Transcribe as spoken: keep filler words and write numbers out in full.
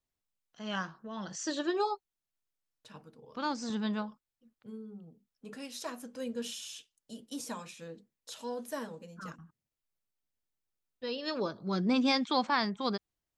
哎呀，忘了，四十分钟，差不多。不到四十分钟嗯，你可以下次炖一个十一一小时，超赞！我跟你讲，啊。对，因为我我那天做饭做的。